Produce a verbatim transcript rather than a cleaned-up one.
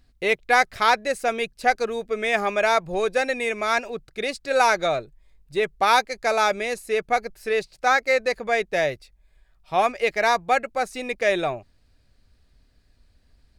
एकटा खाद्य समीक्षक रूपमे हमरा भोजन निर्माण उत्कृष्ट लागल जे पाक कलामे शेफक श्रेष्ठताकेँ देखबैत अछि। हम एकरा बड्ड पसिन्न कयलहुँ।